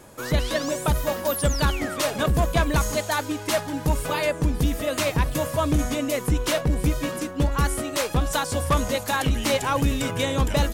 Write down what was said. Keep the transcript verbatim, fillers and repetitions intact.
Chercher moi pas trop faut j'aime qu'à trouver. Non faut qu'aime la prête habiter pour nous frère pour nous vivre avec une famille bien éduquée pour vivre petite nous assurer. Comme ça son femme de qualité, ah oui, il gagne une belle